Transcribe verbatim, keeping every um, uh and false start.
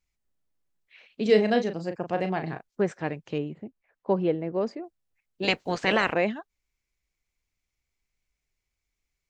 Y yo dije, no, yo no soy capaz de manejar. Pues Karen, ¿qué hice? Cogí el negocio, le puse la reja